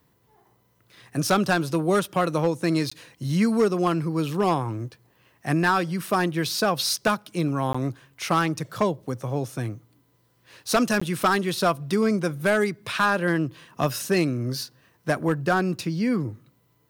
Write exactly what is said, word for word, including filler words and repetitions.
And sometimes the worst part of the whole thing is you were the one who was wronged, and now you find yourself stuck in wrong, trying to cope with the whole thing. Sometimes you find yourself doing the very pattern of things that were done to you.